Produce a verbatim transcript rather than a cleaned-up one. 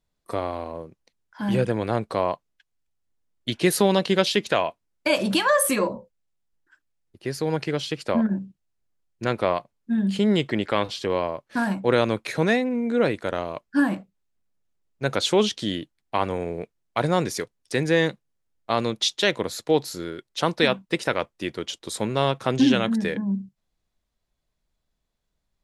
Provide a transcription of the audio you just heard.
か。いや、はい。でもなんか、いけそうな気がしてきた。え、いけますよ。いけそうな気がしてきた。うん。なんか、うん。筋肉に関しては、はい。俺、あの、去年ぐらいから、はい。なんか正直、あの、あれなんですよ。全然、あの、ちっちゃい頃スポーツ、ちゃんとはい。やってきたかっていうと、ちょっとそんな感じじゃうんうなくて、んうん。